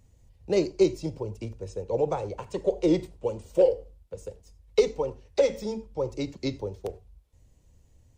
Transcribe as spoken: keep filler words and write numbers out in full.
Na eighteen point eight percent. Omo buy article eight point four percent. eight point eighteen point eight to eight point four.